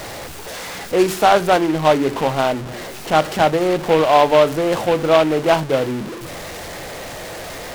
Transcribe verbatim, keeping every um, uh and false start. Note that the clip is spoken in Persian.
ای سرزمین های کهن، کبکبه پر آوازه خود را نگه دارید.